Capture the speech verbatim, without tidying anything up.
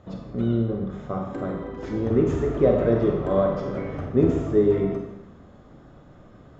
Menino safadinho, nem sei que é dread hot, nem sei.